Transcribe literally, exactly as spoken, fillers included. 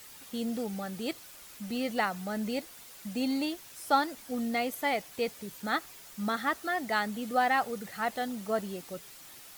हिन्दू मन्दिर, बिरला मन्दिर, दिल्ली सन् उन्नाइस सय तेत्तिसमा महात्मा गान्धीद्वारा उद्घाटन गरिएको